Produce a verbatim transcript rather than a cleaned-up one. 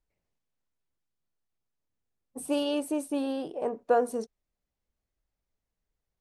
Sí, sí, sí. Entonces,